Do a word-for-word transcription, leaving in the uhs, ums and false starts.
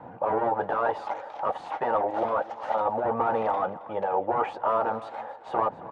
I roll the dice. I've spent a lot uh, more money on, you know, worse items. So I